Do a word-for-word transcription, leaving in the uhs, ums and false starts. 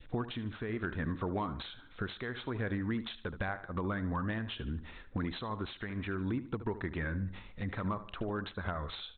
Fortune favored him for once, for scarcely had he reached the back of the Langmore mansion when he saw the stranger leap the brook again and come up towards the house.